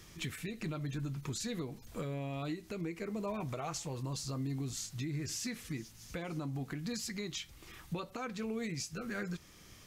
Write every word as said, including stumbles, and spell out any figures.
Fique na medida do possível. Uh, e também quero mandar um abraço aos nossos amigos de Recife, Pernambuco. Ele diz o seguinte: boa tarde, Luiz. Aliás,